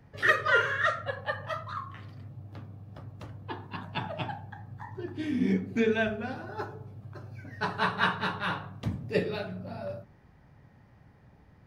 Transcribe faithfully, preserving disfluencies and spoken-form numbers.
De la nada. De la nada.